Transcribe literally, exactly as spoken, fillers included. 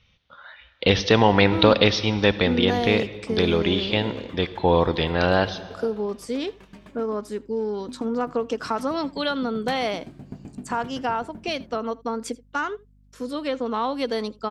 Este momento es independiente 근데 del origen 그, de coordenadas. 그 뭐지? 그래가지고 정작 그렇게 가정은 꾸렸는데 자기가 속해 있던 어떤 집단 부족에서 나오게 되니까